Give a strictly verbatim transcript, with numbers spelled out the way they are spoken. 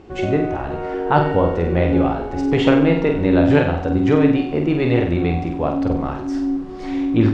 occidentali a quote medio-alte, specialmente nella giornata di giovedì e di venerdì ventiquattro marzo.